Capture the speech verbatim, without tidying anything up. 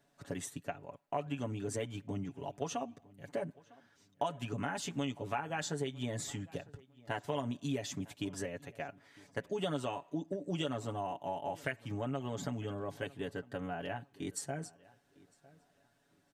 karakterisztikával. Addig, amíg az egyik mondjuk laposabb, érted? Addig a másik, mondjuk a vágás az egy ilyen szűkebb. Tehát valami ilyesmit képzeljetek el. Tehát ugyanaz a, u, ugyanazon a, a, a frekin vannak, de most nem ugyanarra a frekire tettem, várjál, kétszáz.